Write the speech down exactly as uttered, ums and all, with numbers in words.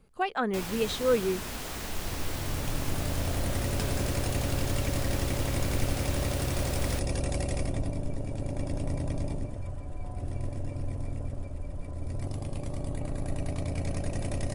Quite honored, we assure you.